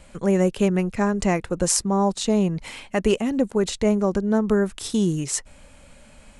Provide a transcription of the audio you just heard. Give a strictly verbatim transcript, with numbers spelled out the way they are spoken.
They came in contact with a small chain, at the end of which dangled a number of keys.